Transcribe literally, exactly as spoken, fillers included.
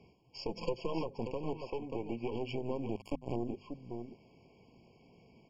Cette réforme accompagne celle de la Ligue régionale de football.